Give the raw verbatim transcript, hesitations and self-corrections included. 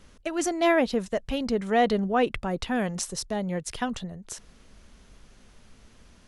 It was a narrative that painted red and white by turns the Spaniard's countenance.